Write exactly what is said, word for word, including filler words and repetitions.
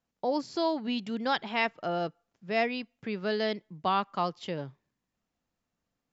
Also, we do not have a very prevalent bar culture